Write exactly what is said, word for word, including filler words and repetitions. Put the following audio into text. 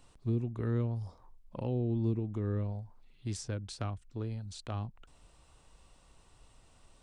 "Little girl, oh, little girl," he said softly and stopped.